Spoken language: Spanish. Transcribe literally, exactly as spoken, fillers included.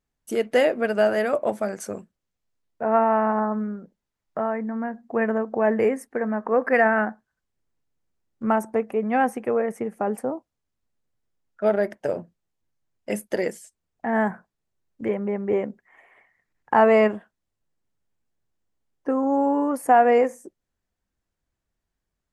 Siete, ¿verdadero o falso? Am, ay, no me acuerdo cuál es, pero me acuerdo que era más pequeño, así que voy a decir falso. Correcto. Es tres. Ah, bien, bien, bien. A ver, ¿tú sabes